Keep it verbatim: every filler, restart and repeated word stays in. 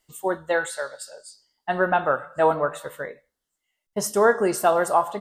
for their services. And remember, no one works for free. Historically, sellers often